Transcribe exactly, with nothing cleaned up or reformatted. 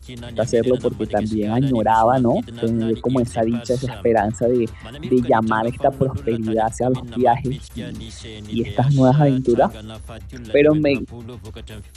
hacerlo porque también añoraba, ¿no? Tener como esa dicha, esa esperanza de, de llamar esta prosperidad hacia los viajes y, y estas nuevas aventuras. Pero me,